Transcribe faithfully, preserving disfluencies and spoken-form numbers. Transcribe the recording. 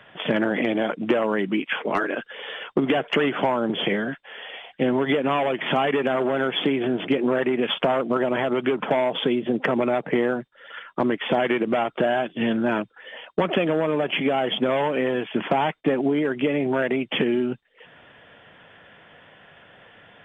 Center in uh, Delray Beach, Florida. We've got three farms here, and we're getting all excited. Our winter season's getting ready to start. We're going to have a good fall season coming up here. I'm excited about that. And uh, one thing I want to let you guys know is the fact that we are getting ready to